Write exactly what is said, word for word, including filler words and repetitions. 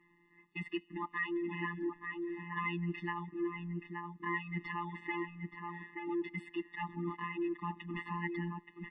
Es gibt nur einen Herrn, nur einen, einen Glauben, einen Glauben, eine Taufe, eine Taufe. Und es gibt auch nur einen Gott und Vater.